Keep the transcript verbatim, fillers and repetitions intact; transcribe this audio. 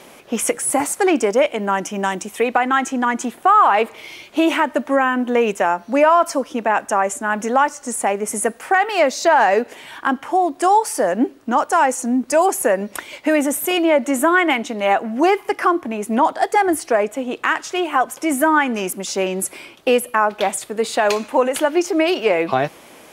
He successfully did it in nineteen ninety-three. By nineteen ninety-five, he had the brand leader. We are talking about Dyson. I'm delighted to say this is a premiere show. And Paul Dawson, not Dyson, Dawson, who is a senior design engineer with the company, is not a demonstrator. He actually helps design these machines, is our guest for the show. And Paul, it's lovely to meet you. Hi.